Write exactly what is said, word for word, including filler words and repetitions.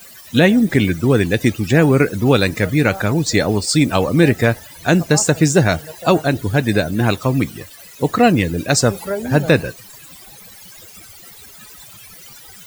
لا يمكن للدول التي تجاور دولا كبيرة كروسيا أو الصين أو أمريكا أن تستفزها أو أن تهدد أمنها القومي. أوكرانيا للأسف هددت.